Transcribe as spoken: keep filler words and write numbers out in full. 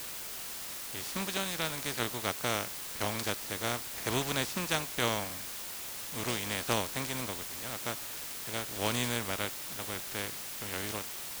이 심부전이라는 게 결국 아까 병 자체가 대부분의 심장병으로 인해서 생기는 거거든요. 아까 제가 원인을 말하려고 할 때 좀 여유롭